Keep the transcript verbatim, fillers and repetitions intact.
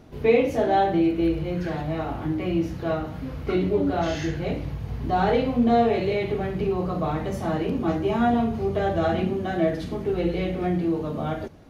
पेड़ सदा देते है ఛాయా అంటే ఇసుక తెలుగు కాదు है దారి గుండా వెళ్ళేటువంటి ఒక బాటసారి మధ్యాహ్నం పూట దారి గుండా నడుచుకుంటూ వెళ్ళేటువంటి ఒక బాట